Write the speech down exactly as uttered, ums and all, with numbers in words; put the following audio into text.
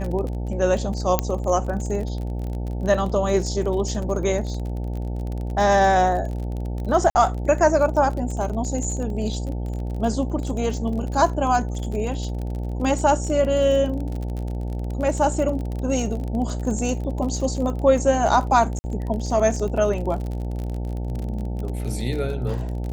Luxemburgo, que ainda deixam só a pessoa falar francês, ainda não estão a exigir o luxemburguês. Uh, não sei, oh, por acaso agora estava a pensar, não sei se viste, mas o português no mercado de trabalho português começa a ser uh, começa a ser um pedido, um requisito, como se fosse uma coisa à parte, tipo, como se soubesse outra língua. Não fazia ideia, não.